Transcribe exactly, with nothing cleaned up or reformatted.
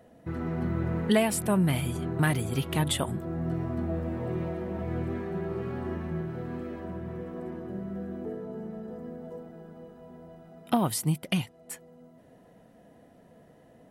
Läst av mig, Marie Rickardsson. Avsnitt ett.